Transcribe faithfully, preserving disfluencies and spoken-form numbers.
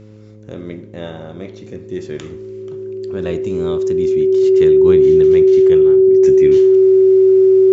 uh, Mac uh, McChicken taste already. Well, I think after this we shall go and eat the McChicken lah, Mister Thiru.